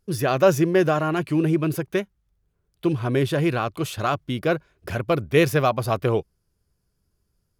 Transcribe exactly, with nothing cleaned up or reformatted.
زیادہ ذمہ دارانہ کیوں نہیں بن سکتے؟ تم ہمیشہ ہی رات کو شراب پی کر گھر پر دیر سے واپس آتے ہو۔